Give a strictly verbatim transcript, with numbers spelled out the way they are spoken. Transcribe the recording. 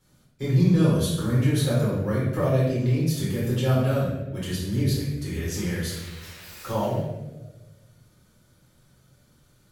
And he knows Granger's got the right product he needs to get the job done, which is music to his ears. Call